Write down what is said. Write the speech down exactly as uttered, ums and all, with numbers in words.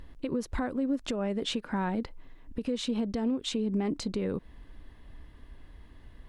It was partly with joy that she cried, because she had done what she had meant to do.